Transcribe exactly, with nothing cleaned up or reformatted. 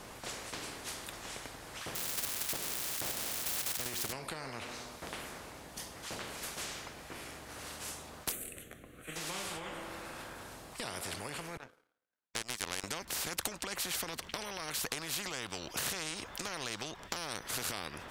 Waar is de woonkamer? Vind je het mooi geworden? Ja, het is mooi geworden. En niet alleen dat, het complex is van het allerlaagste energielabel G naar label A gegaan.